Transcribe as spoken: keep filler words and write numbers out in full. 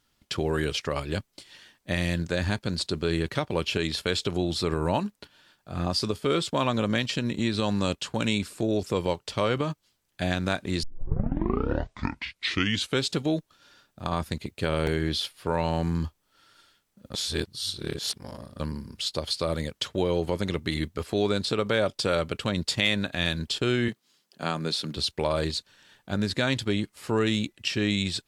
Tory Australia, and there happens to be a couple of cheese festivals that are on. Uh, so the first one I'm going to mention is on the twenty-fourth of October, and that is Rocket Cheese Festival. Uh, I think it goes from it's, it's, um, stuff starting at twelve. I think it'll be before then, so about uh, between ten and two. Um, there's some displays, and there's going to be free cheese